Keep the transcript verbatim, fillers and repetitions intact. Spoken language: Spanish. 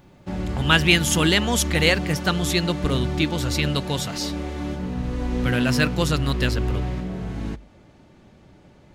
O más bien, solemos creer que estamos siendo productivos haciendo cosas, pero el hacer cosas no te hace productivo.